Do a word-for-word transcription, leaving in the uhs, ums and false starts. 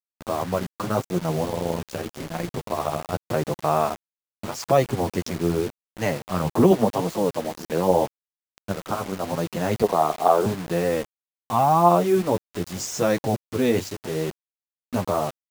あんまりクナズなものじゃいけないとかあったりとか、スパイクも結局ね、あのグローブも多分そうだと思うんですけど、なんかカラフルなものいけないとかあるんで、ああいうのって実際こうプレイしてて、なんか